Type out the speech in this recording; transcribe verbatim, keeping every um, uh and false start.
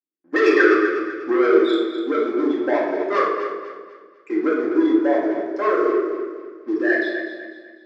Later was Reverend William Barber the third. Okay, Reverend William Barber the third was actually